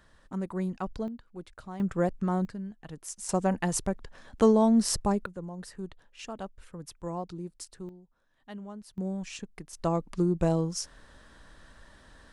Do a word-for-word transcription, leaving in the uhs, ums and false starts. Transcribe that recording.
On the green upland, which climbed Red Mountain at its southern aspect, the long spike of the monk's hood shot up from its broad-leaved stool, and once more shook its dark blue bells.